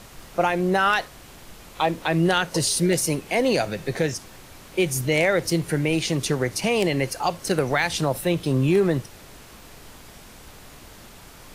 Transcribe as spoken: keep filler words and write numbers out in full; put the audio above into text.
but I'm not, I'm, I'm not dismissing any of it because it's there, it's information to retain, and it's up to the rational thinking human